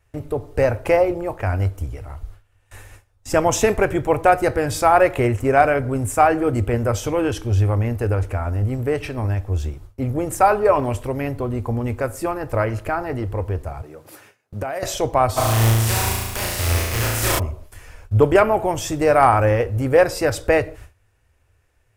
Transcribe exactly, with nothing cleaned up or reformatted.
perché il mio cane tira. Siamo sempre più portati a pensare che il tirare al guinzaglio dipenda solo ed esclusivamente dal cane, ed invece non è così. Il guinzaglio è uno strumento di comunicazione tra il cane ed il proprietario. Da esso passano azioni. Dobbiamo considerare diversi aspetti.